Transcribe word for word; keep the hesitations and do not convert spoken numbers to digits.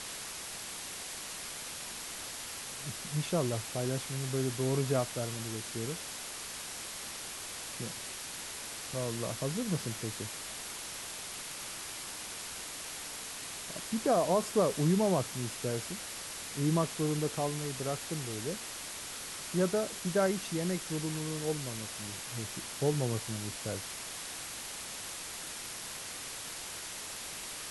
İnşallah paylaşmanı, böyle doğru cevap vermeni bekliyoruz. Vallahi hazır mısın peki? Bir daha asla uyumamak mı istersin? Uyumak zorunda kalmayı bıraktın böyle. Ya da bir daha hiç yemek zorunluluğun olmamasını, olmamasını mı istersin?